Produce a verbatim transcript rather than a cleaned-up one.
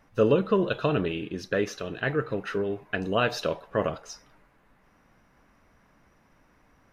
The local economy is based on agricultural and livestock products.